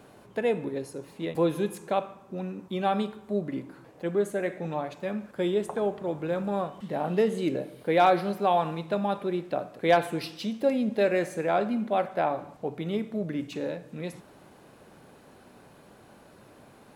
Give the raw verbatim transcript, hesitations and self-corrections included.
trebuie să fie văzuți ca un inamic public. Trebuie să recunoaștem că este o problemă de ani de zile, că ea a ajuns la o anumită maturitate, că ea suscită interes real din partea opiniei publice, nu este